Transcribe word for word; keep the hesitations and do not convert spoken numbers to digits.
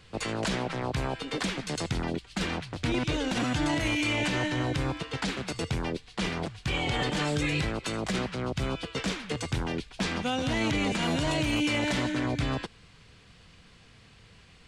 The ladies are laying.